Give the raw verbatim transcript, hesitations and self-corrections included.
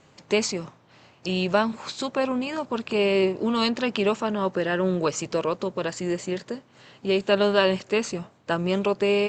Tesio. Y van súper unidos porque uno entra al quirófano a operar un huesito roto, por así decirte, y ahí están los de anestesio. También roté